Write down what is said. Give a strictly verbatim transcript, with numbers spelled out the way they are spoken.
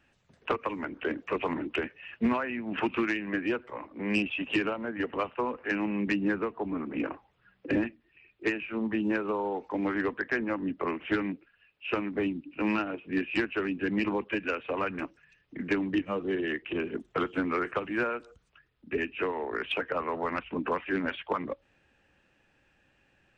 Totalmente, totalmente. No hay un futuro inmediato, ni siquiera a medio plazo, en un viñedo como el mío, ¿eh? Es un viñedo, como digo, pequeño. Mi producción son veinte, unas dieciocho, veinte mil botellas al año de un vino de que pretendo de calidad. De hecho, he sacado buenas puntuaciones cuando